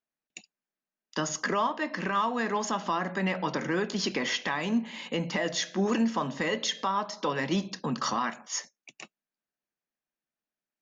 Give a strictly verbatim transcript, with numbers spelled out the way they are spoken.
Das grobe, graue, rosafarbene oder rötliche Gestein enthält Spuren von Feldspat, Dolerit und Quarz.